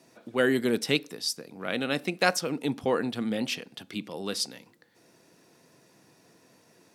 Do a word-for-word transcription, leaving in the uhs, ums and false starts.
where you're going to take this thing, right? And I think that's important to mention to people listening.